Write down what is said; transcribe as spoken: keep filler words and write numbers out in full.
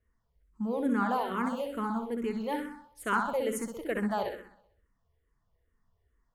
மூணு நாளா ஆணையே காணோம்னு தெரியல, சாக்கடையில செத்து கிடந்தாரு.